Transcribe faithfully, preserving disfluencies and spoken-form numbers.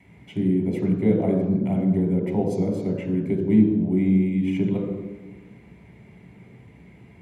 Gee, that's really good. I didn't, I didn't go there at all, so that's actually really good. We we should look